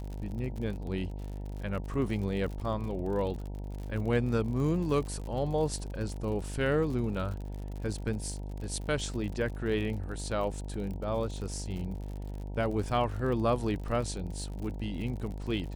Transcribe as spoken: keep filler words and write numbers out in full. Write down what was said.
benignantly and approvingly upon the world. And when the moon looks almost as though fair Luna has been especially decorating herself to embellish a scene that without her lovely presence would be incomplete,